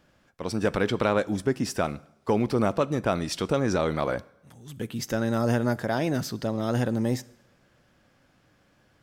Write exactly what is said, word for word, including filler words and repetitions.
Prosím ťa, prečo práve Uzbekistan? Komu to napadne tam ísť? Čo tam je zaujímavé? Uzbekistan je nádherná krajina, sú tam nádherné mesta.